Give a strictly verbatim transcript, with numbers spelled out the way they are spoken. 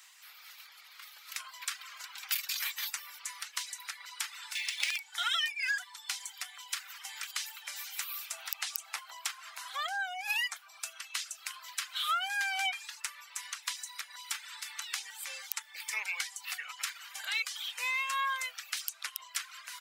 Oh my god. I can't.